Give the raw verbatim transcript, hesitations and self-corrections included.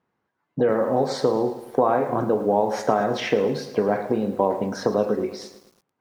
There are also fly-on-the-wall style shows directly involving celebrities.